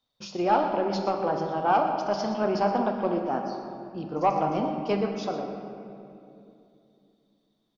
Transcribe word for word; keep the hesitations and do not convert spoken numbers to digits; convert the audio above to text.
industrial previst pel Pla General està sent revisat en l'actualitat i, probablement, quedi obsolet.